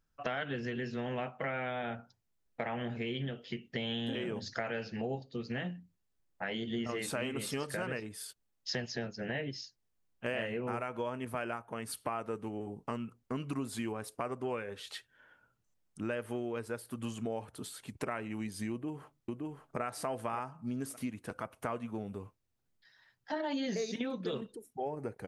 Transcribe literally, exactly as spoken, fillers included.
batalhas, eles vão lá para para um reino que tem Dale. uns caras mortos, né? Aí eles Não, isso aí é no revivem esses Senhor dos caras. Anéis. Senhor dos Anéis? É, É, eu. Aragorn vai lá com a espada do An- Andruzil, a espada do Oeste. Leva o exército dos mortos que traiu Isildur, tudo para salvar Minas Tirith, a capital de Gondor. Cara, É isso que é Isildur! muito foda, cara.